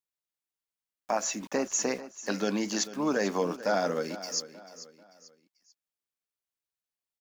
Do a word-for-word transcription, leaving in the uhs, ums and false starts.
Pasintece eldoniĝis pluraj vortaroj.